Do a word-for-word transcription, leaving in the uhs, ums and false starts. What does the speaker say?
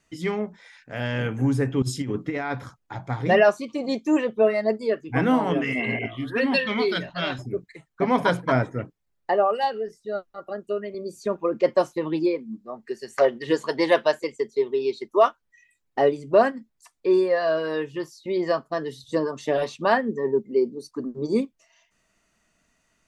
télévision, euh, vous êtes aussi au théâtre à Paris. Mais alors, si tu dis tout, je ne peux rien à dire. Tu ah non, mais justement, comment ça se passe Comment ça se passe Alors là, je suis en train de tourner l'émission pour le quatorze février, donc ce sera, je serai déjà passé le sept février chez toi, à Lisbonne, et euh, je suis en train de, je suis donc chez Reichmann, le, les douze coups de midi,